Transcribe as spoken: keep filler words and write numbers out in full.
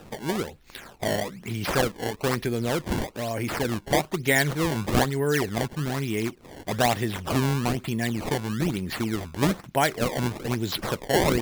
real. Uh, he said, according to the notes, uh, he said he talked to Gansler in January of nineteen ninety-eight about his June nineteen ninety-seven meetings. He was briefed by, uh, and he was supposedly